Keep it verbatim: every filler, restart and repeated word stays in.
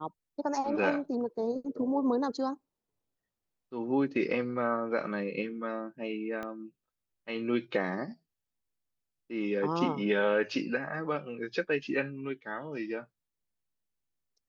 học. Thế còn em Dạ, em tìm được cái thú vui mới nào chưa? thú vui thì em ờ, dạo này em ờ, hay ờ, hay nuôi cá. Thì ờ, À, chị ờ, chị đã bằng trước đây chị ăn nuôi cá rồi chưa?